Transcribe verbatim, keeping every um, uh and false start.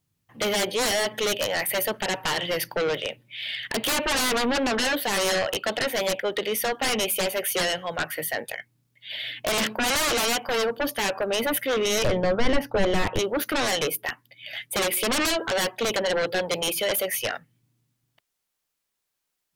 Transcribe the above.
Desde allí haga clic en Acceso para Padres de Schoology. Aquí le pone el mismo nombre de usuario y contraseña que utilizó para iniciar sección en Home Access Center. En la escuela del área código postal comienza a escribir el nombre de la escuela y busca en la lista. Selecciónalo, haga clic en el botón de inicio de sección.